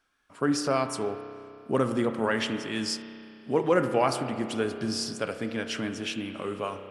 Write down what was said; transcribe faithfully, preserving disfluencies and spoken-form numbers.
pre-starts or whatever the operations is, what, what advice would you give to those businesses that are thinking of transitioning over